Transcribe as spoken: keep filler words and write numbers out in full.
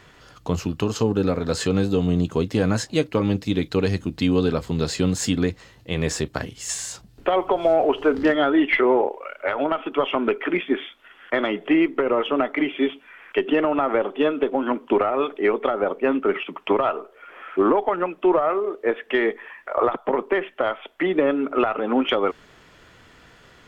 consultor sobre las relaciones dominico-haitianas y actualmente director ejecutivo de la Fundación SILE en ese país. Tal como usted bien ha dicho, es una situación de crisis en Haití, pero es una crisis que tiene una vertiente coyuntural y otra vertiente estructural. Lo coyuntural es que las protestas piden la renuncia del